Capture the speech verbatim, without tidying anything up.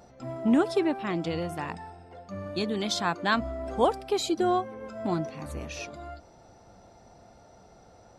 نوکی به پنجره زد. یه دونه شبنم هورت کشید و منتظر شد.